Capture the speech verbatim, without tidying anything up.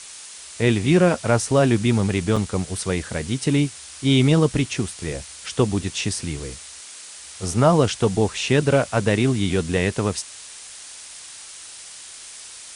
Эльвира росла любимым ребенком у своих родителей и имела предчувствие, что будет счастливой. Знала, что Бог щедро одарил ее для этого.